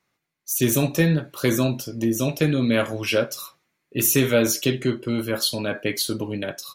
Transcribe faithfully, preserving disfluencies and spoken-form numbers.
Ses antennes présentent des antennomères rougeâtres et s'évasent quelque peu vers son apex brunâtre.